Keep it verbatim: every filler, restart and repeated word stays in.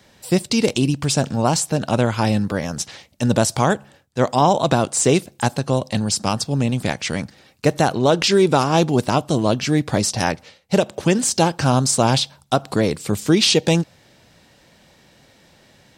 fifty to eighty percent less than other high-end brands. And the best part? They're all about safe, ethical, and responsible manufacturing. Get that luxury vibe without the luxury price tag. Hit up quince.com slash upgrade for free shipping.